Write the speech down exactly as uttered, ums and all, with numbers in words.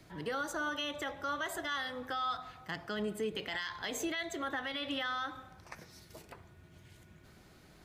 無料送迎直行バスが運行。学校に着いてから美味しいランチも食べれるよ。